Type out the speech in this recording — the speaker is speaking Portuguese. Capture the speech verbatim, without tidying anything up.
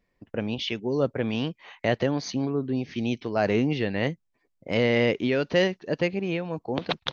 Pra mim, chegou lá pra mim, é até um símbolo do infinito laranja, né? É, e eu até, até criei uma conta